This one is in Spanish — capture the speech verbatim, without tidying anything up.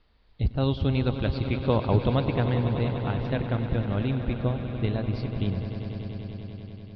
Estados Unidos clasificó automáticamente al ser campeón olímpico de la disciplina.